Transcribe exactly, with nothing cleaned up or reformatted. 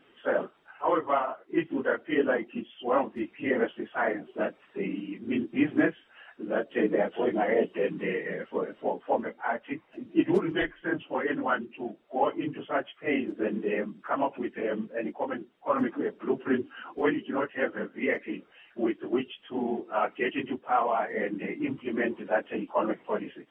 cell. However, it would appear like it's one of the clearest signs that they mean business, that uh, they are going ahead and uh, for, for form a party. It wouldn't make sense for anyone to go into such pains and um, come up with um, an economic blueprint when you do not have a vehicle with which to uh, get into power and uh, implement that uh, economic policy.